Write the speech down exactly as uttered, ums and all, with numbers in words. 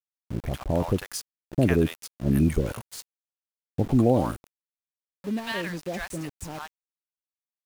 We talk politics, candidates, and news articles. Welcome, Lauren. The matter is addressed in this podcast.